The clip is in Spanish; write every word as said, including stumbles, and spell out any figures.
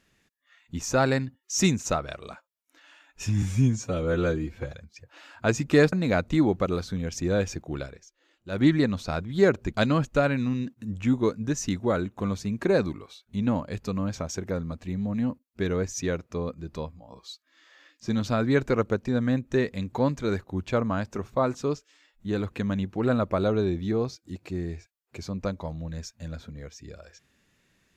Y salen sin saberla. Sin, sin saber la diferencia. Así que es negativo para las universidades seculares. La Biblia nos advierte a no estar en un yugo desigual con los incrédulos. Y no, esto no es acerca del matrimonio, pero es cierto de todos modos. Se nos advierte repetidamente en contra de escuchar maestros falsos y a los que manipulan la palabra de Dios y que, que son tan comunes en las universidades.